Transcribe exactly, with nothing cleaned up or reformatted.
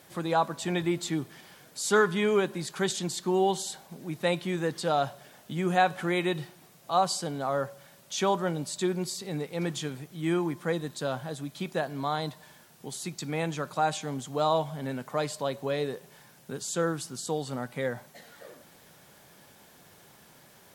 for the opportunity to serve you at these Christian schools. We thank you that uh, you have created us and our children and students in the image of you. We pray that uh, as we keep that in mind, we'll seek to manage our classrooms well and in a Christ-like way that, that serves the souls in our care.